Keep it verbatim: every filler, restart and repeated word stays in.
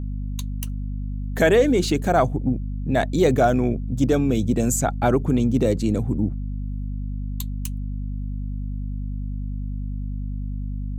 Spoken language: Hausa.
Kare mai shekara hudu na iya gano gidan mai gidansa a rukunin gidaje na hudu.